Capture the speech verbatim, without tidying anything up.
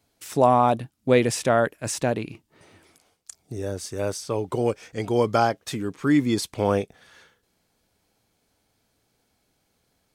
flawed way to start a study. Yes, yes. So going and going back to your previous point,